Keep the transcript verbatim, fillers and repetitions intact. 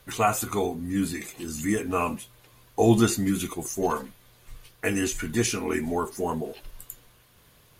Classical music is Vietnam's oldest musical form and is traditionally more formal.